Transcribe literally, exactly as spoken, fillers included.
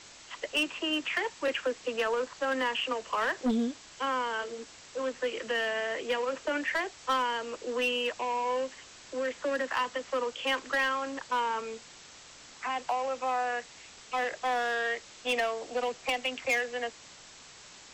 AT trip, which was to Yellowstone National Park. Mm-hmm. Um, it was the, the Yellowstone trip. Um, we all were sort of at this little campground, um, had all of our, our, our, you know, little camping chairs in a